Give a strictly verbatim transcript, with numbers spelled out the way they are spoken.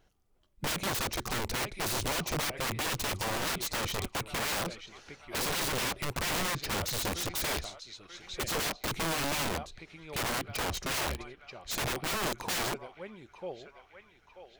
Making such a contact is as much about the ability of the remote station to pick you out as it is about improving your chances of success. It's about picking your moment, getting it just right, so that when you call,